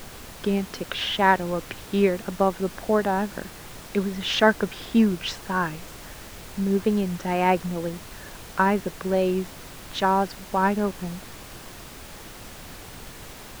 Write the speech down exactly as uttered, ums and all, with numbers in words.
gigantic shadow appeared above the poor diver. It was a shark of huge size, moving in diagonally, eyes ablaze, jaws wide open.